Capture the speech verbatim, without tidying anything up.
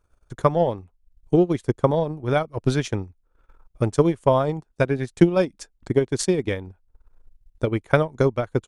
to come on, always to come on without opposition, until we find that it is too late to go to sea again, that we cannot go back at